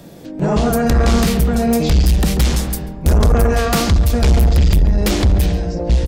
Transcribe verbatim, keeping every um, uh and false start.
No one else breaks, no one else breaks.